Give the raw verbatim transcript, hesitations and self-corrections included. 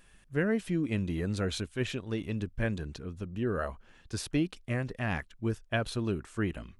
Very few Indians are sufficiently independent of the Bureau to speak and act with absolute freedom.